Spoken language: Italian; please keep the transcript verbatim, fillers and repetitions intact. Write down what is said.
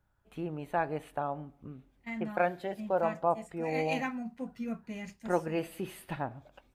Sì, mi sa che sta un... mm, Eh che no, Francesco era un po' infatti scu- più eravamo un po' più aperto, sì. progressista.